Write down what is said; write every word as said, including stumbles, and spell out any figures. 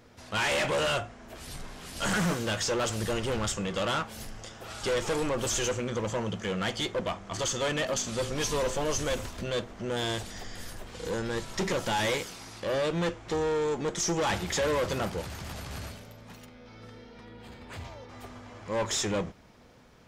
Αϊ, από εδώ! Εντάξει, αλλάζουμε την κανονική μας φωνή τώρα. Και φεύγουμε από το σχιζοφρενή δολοφόνο με το πριονάκι. Όπα, αυτός εδώ είναι ο σχιζοφρενής δολοφόνος με, με, με, με τι κρατάει, ε, με το, με το σουβλάκι, ξέρω εγώ τι να πω. Ω, ξυλο.